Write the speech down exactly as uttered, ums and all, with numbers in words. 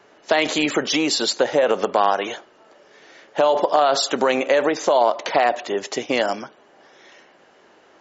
Thank you for Jesus, the head of the body. Help us to bring every thought captive to Him.